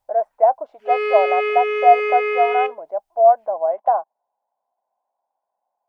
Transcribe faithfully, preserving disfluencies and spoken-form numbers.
रस्त्या कुशीच्या स्टॉलांतल्या तेलकट जेवणान म्हजें पोट धवळटा.